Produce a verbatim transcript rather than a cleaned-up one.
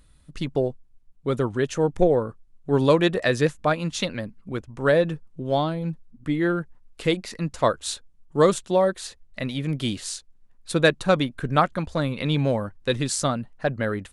People, whether rich or poor, were loaded as if by enchantment with bread, wine, beer, cakes and tarts, roast larks, and even geese, so that Tubby could not complain any more that his son had married